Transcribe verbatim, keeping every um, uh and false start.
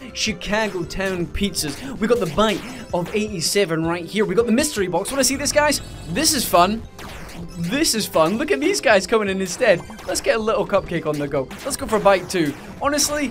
Chicago Town pizzas. We got the bite of eighty-seven right here. We got the mystery box. Want to see this, guys? This is fun. This is fun. Look at these guys coming in instead. Let's get a little cupcake on the go. Let's go for bite two. Honestly,